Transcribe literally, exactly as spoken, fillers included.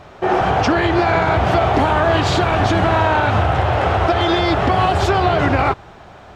Dreamland for Paris Saint-Germain. They lead Barcelona.